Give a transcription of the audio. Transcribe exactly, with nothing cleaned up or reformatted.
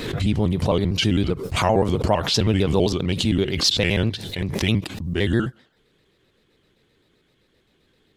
people, and you plug into the power of the proximity of those that make you expand and think bigger.